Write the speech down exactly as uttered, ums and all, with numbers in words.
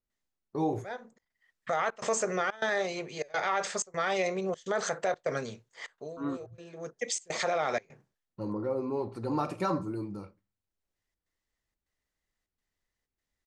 اوف. تمام. فقعدت افاصل معاه، يبقى قعد فاصل معايا يمين وشمال، خدتها ب ثمانين، و- مم. وال- والتبس حلال عليا. طب ما جامد موت، جمعت كام في اليوم ده؟